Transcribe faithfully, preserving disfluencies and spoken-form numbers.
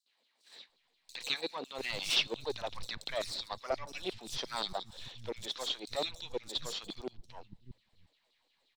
Perché anche quando ne esci, comunque te la porti appresso, ma quella roba lì funzionava per un discorso di tempo, per un discorso di gruppo.